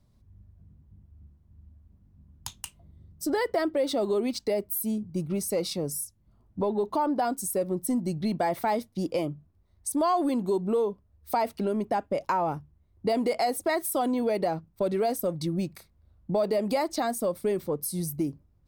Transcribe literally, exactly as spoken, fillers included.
Today temperature go reach thirty degrees Celsius but go come down to seventeen degrees by five p m Small wind go blow five kilometers per hour. Dem dey expect sunny weather for the rest of the week, but dem get chance of rain for Tuesday.